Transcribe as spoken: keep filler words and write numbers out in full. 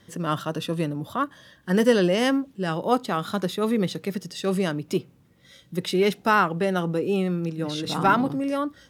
בעצם הערכת השווי הנמוכה, הנטל עליהם להראות שהערכת השווי משקפת את השווי האמיתי. וכשיש פער בין ארבעים מיליון ל-שבע מאות מיליון,